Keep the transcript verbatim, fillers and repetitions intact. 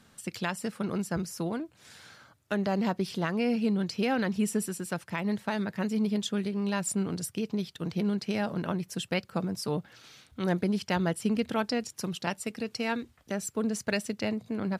Klasse von unserem Sohn. Und dann habe ich lange hin und her und dann hieß es, es ist auf keinen Fall, man kann sich nicht entschuldigen lassen und es geht nicht und hin und her und auch nicht zu spät kommen so. Und dann bin ich damals hingetrottet zum Staatssekretär des Bundespräsidenten und habe